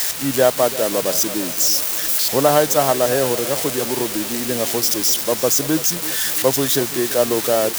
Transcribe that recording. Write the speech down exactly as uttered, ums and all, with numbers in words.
ile ya patalwa basebetsi go la ha etsahala he hore ka kgwedi ya borobedi ile nga hostess ba basebetsi ba fuwa tjhelete e kalo ka